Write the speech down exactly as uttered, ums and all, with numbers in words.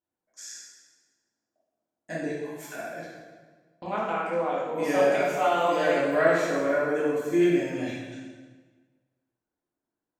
And they both died. I thought it like it was yeah, something foul. Yeah, like, the rash or whatever they were feeling, like